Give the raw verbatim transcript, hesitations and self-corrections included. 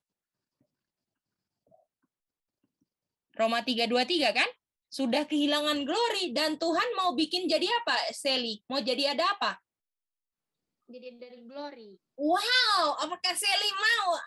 Roma tiga dua puluh tiga kan? Sudah kehilangan glory dan Tuhan mau bikin jadi apa, Sally? Mau jadi ada apa? Jadi dari glory. Wow, apakah Sally mau